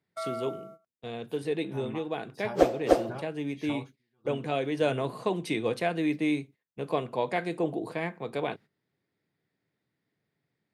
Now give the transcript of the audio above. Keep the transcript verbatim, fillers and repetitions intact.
Sử dụng ờ, tôi sẽ định hướng cho các bạn cách mình có thể sử dụng ChatGPT. Đồng thời bây giờ nó không chỉ có ChatGPT, nó còn có các cái công cụ khác mà các bạn